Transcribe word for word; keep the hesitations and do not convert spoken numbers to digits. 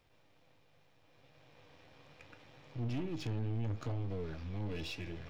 Удивительный мир ковбоя. Новая серия.